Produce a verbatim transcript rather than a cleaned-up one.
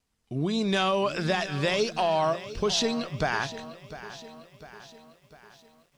We know that they are pushing back